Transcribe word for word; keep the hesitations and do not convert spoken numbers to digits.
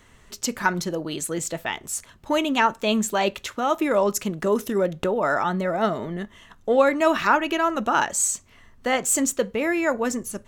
to come to the Weasleys' defense, pointing out things like twelve-year-olds can go through a door on their own or know how to get on the bus. That since the barrier wasn't su-